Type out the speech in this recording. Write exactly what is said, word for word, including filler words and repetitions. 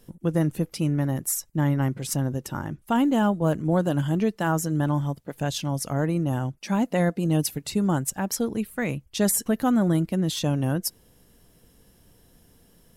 within fifteen minutes, ninety-nine percent of the time. Find out what more than one hundred thousand mental health professionals already know. Try Therapy Notes for two months absolutely free. Just click on the link in the show notes